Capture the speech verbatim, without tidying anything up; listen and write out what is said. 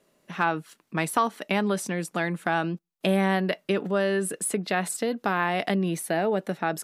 have myself and listeners learn from. And it was suggested by Anissa, What the Fab's